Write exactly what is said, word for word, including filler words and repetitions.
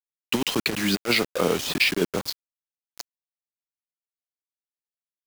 d'autres cas d'usage euh, chez Vapers.